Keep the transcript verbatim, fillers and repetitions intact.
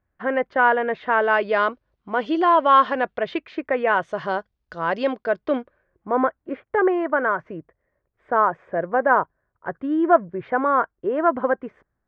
वाहनचालनशालायां महिलावाहनप्रशिक्षिकया सह कार्यं कर्तुं मम इष्टमेव नासीत्, सा सर्वदा अतीव विषमा एव भवति स्म।